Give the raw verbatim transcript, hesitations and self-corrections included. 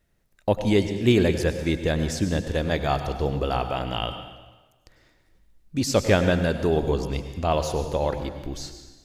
aki egy lélegzetvételnyi szünetre megállt a domblábánál. Vissza kell menned dolgozni, válaszolta Archippusz.